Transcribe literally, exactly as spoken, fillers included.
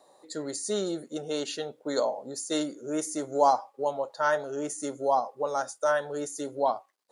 to receive in Haitian Creole. You say recevoir one more time, recevoir one last time, recevoir.